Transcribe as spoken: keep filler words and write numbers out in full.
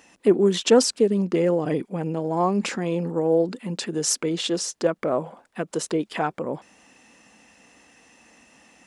It was just getting daylight when the long train rolled into the spacious depot at the state capitol.